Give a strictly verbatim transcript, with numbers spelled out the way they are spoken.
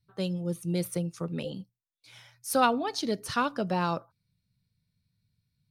something was missing for me. So I want you to talk about